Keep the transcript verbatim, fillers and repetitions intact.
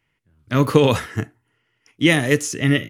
Oh, cool. Yeah, it's and it